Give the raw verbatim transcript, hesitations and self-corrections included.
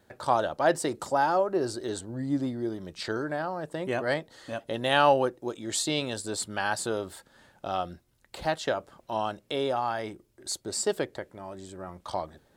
caught up. I'd say cloud is is really, really mature now, I think, yep. right? Yep. And now what, what you're seeing is this massive um, catch-up on A I-specific technologies around cognitive.